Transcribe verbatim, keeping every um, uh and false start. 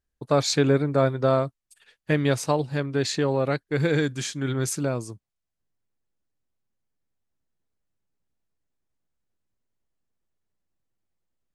Bu tarz şeylerin de hani daha hem yasal hem de şey olarak düşünülmesi lazım.